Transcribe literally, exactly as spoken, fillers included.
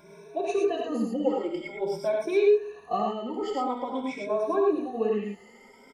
В общем-то, это сборник его статей, ну, вышла она под общим названием «Новая религия».